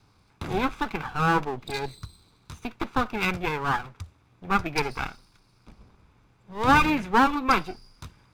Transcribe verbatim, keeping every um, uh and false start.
You're fucking horrible, kid. Stick to fucking N B A Live. You might be good at that. What is wrong with my...